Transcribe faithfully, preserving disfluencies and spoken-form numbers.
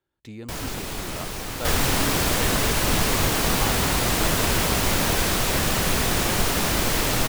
T M C